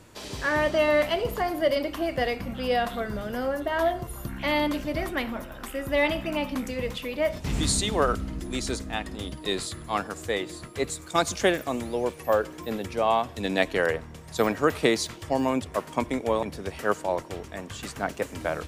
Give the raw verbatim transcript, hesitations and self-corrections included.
Are there any signs that indicate that it could be a hormonal imbalance? And if it is my hormones, is there anything I can do to treat it? If you see where Lisa's acne is on her face, it's concentrated on the lower part in the jaw, in the neck area. So in her case, hormones are pumping oil into the hair follicle and she's not getting better.